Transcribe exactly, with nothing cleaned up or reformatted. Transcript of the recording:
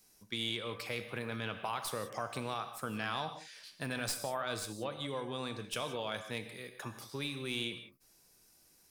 be okay putting them in a box or a parking lot for now. And then as far as what you are willing to juggle, I think it completely